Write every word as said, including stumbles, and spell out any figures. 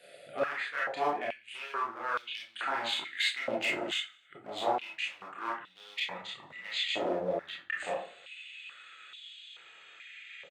Unexpected and very large increase in expenditures that resulted from the great investments of the necessary warnings of default.